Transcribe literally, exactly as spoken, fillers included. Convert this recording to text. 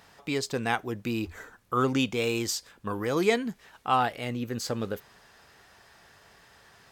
and that would be early days Marillion, uh, and even some of the